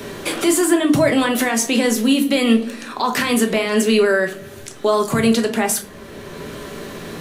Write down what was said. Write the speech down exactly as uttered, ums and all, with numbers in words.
This is an important one for us because we've been all kinds of bands. We were, well, according to the press,